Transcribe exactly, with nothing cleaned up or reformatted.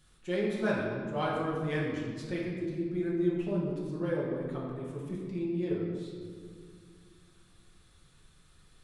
James Lennon, driver of the engine, stated that he had been in the employment of the railway company for fifteen years.